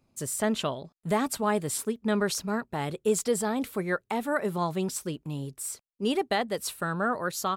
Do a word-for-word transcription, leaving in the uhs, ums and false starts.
It's essential. That's why the Sleep Number Smart Bed is designed for your ever-evolving sleep needs. Need a bed that's firmer or softer